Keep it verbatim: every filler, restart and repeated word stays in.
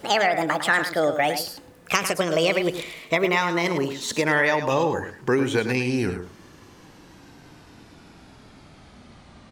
Fairer than by charm school, Grace. Consequently, every every now and then we skin our elbow or bruise a knee or